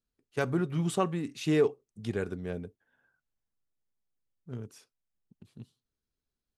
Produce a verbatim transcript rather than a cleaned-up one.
Ya böyle duygusal bir şeye girerdim yani. Evet.